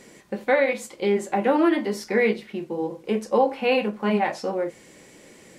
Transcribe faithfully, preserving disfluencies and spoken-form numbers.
The first is I don't want to discourage people. It's okay to play at slower.